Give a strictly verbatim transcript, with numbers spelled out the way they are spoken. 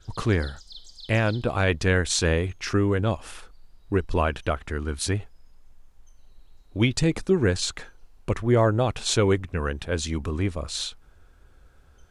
Clear, and I dare say true enough, replied Doctor Livesey. We take the risk, but we are not so ignorant as you believe us.